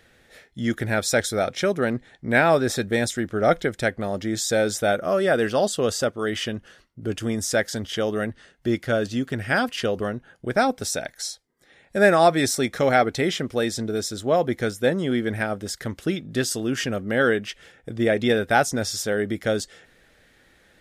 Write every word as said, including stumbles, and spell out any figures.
you can have sex without children. Now this advanced reproductive technology says that, oh yeah, there's also a separation between sex and children because you can have children without the sex. And then obviously cohabitation plays into this as well, because then you even have this complete dissolution of marriage, the idea that that's necessary because